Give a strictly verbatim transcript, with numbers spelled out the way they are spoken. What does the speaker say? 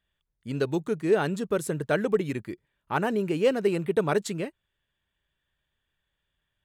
இந்த புக்குக்கு அஞ்சு பர்சண்ட் தள்ளுபடி இருக்கு, ஆனா நீங்க ஏன் அத என்கிட்ட மறைச்சீங்க?